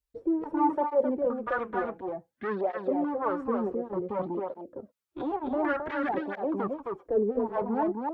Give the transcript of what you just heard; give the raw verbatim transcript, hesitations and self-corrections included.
Сильно соперников в борьбе, приятен его с мысли соперников. И было приятно видеть, как день за днем